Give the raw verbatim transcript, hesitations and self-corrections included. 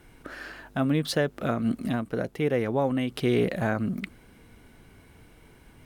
منیب صاحب په دا تیره یوه اونۍ کې